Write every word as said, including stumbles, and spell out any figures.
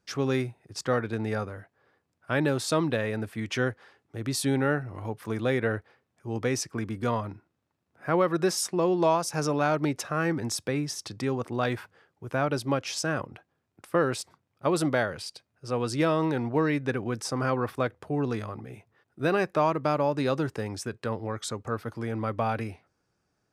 Actually, it started in the other. I know someday in the future, maybe sooner or hopefully later, it will basically be gone. However, this slow loss has allowed me time and space to deal with life without as much sound. At first, I was embarrassed, as I was young and worried that it would somehow reflect poorly on me. Then I thought about all the other things that don't work so perfectly in my body.